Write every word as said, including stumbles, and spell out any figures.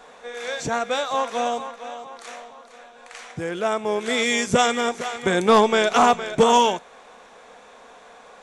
شب آقام دلمو میزنم به نام عباس.